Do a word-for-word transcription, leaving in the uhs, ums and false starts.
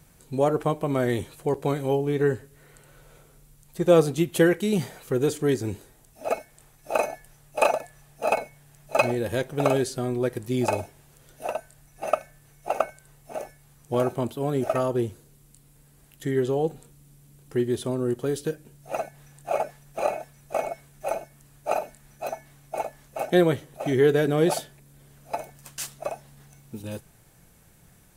water pump on my four point oh liter two thousand Jeep Cherokee for this reason. Made a heck of a noise, sounded like a diesel. Water pump's only probably two years old. Previous owner replaced it. Anyway, if you hear that noise, that